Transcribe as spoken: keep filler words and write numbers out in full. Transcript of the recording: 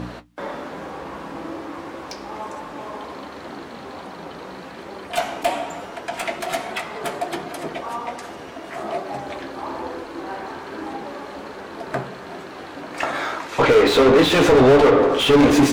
Okay, so this is for the water shading system.